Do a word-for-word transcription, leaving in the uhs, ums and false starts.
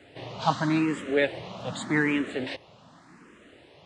companies with experience in